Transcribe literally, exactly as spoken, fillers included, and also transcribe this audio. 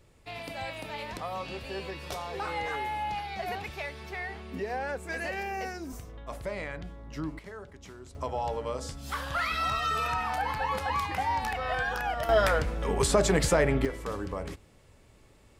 So excited. Oh, this is exciting. Is it the caricature? Yes, it is. is. It, A fan drew caricatures of all of us. Oh, it was such an exciting gift for everybody.